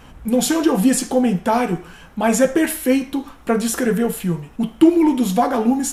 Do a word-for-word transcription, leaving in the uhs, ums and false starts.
Não sei onde eu vi esse comentário, mas é perfeito para descrever o filme. O túmulo dos vagalumes